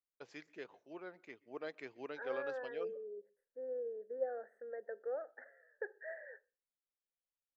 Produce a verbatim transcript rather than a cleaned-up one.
Así que juran, que juran, que juran que hablan español. Ay, sí, Dios, me tocó